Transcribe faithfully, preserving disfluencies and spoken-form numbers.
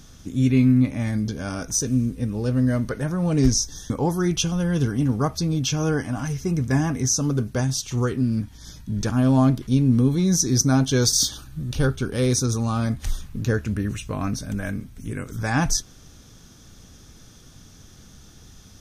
eating and uh, sitting in the living room, but everyone is over each other, they're interrupting each other, and I think that is some of the best written dialogue in movies, is not just character A says a line, character B responds, and then, you know, that